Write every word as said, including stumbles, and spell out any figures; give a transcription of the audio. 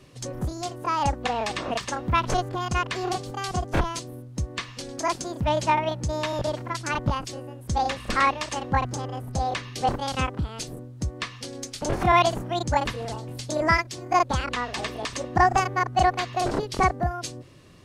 See inside of where a critical fractures cannot even stand a chance. Plus these rays are emitted from hot gases in space, hotter than what can escape within our pants. The shortest frequency lengths belong to the gamma rays. If you blow them up, it'll make a huge kaboom.